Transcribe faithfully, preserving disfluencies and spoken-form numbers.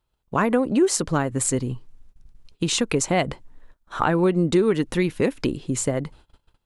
Why don't you supply the city?" He shook his head. "I wouldn't do it at three fifty," he said.